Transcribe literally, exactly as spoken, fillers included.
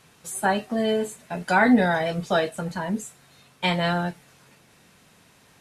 cyclist, a gardener I employed sometimes, and a